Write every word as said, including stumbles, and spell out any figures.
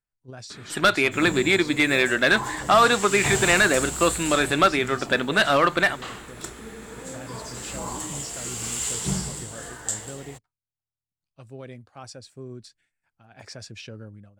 Cinema തിയേറ്ററിൽ വലിയൊരു വിജയം നേടിയിട്ടുണ്ടായിരുന്നു. ആ ഒരു പ്രതീക്ഷയിൽ തന്നെയാണ് ഡേവിഡ് ക്രോസ് എന്ന് പറയുന്ന സിനിമ തിയേറ്ററിലോട്ട് തരുന്നത്. അതോടൊപ്പം avoiding processed foods, uh, excessive sugar, we know that.